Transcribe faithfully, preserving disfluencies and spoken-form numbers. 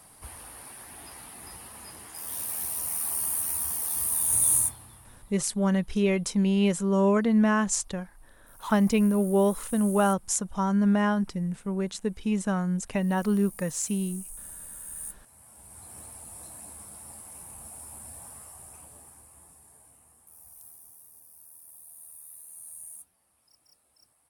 This one appeared to me as Lord and Master, hunting the wolf and whelps upon the mountain for which the Pisans cannot look a see.